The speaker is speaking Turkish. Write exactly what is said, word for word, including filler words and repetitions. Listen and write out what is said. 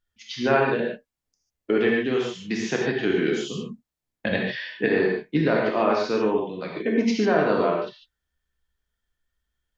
bitkilerle örebiliyorsun. Bir sepet örüyorsun. Hani e, illa ki ağaçlar olduğuna göre bitkiler de vardır.